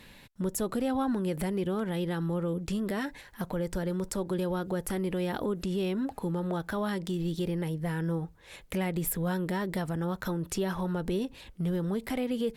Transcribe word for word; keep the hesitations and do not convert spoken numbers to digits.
Mutongoria wa mung'ethaniro Raila Amolo Odinga akoretwo ari mutongoria wa ngwataniro ya O D M kuma mwaka wa ngiri igĩrĩ na ithano. Gladys Wanga, gavana wa kaunti ya Homa Bay, niwe muikarĩri